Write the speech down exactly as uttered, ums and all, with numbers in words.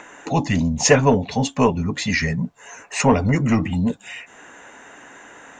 Protéines servant au transport de l'oxygène sont la myoglobine,